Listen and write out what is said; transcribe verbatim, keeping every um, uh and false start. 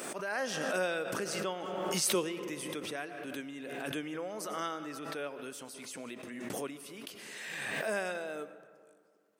Bordage, euh, président historique des Utopiales de deux mille à deux mille onze, un des auteurs de science-fiction les plus prolifiques. Euh,